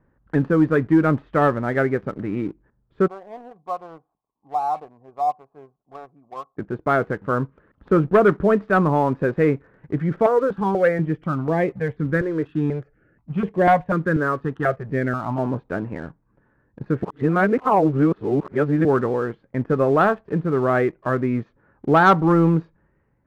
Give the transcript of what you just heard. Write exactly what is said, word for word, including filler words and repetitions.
And so he's like, dude, I'm starving. I got to get something to eat. So they're in his brother's lab and his offices where he worked at this biotech firm. So his brother points down the hall and says, hey, if you follow this hallway and just turn right, there's some vending machines. Just grab something and I'll take you out to dinner. I'm almost done here. And so in my hall, these four doors, and to the left and to the right are these lab rooms.